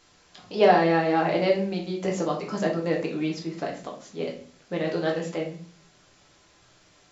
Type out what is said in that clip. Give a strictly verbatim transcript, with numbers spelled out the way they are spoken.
Yeah, yeah, yeah. And then maybe that's about it cause I don't dare to take risk with like stocks yet when I don't understand.